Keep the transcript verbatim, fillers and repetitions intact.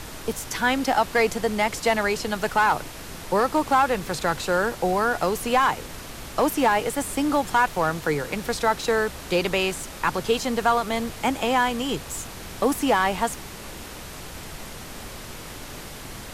It's time to upgrade to the next generation of the cloud, Oracle Cloud Infrastructure, or O C I. O C I is a single platform for your infrastructure, database, application development, and A I needs. O C I has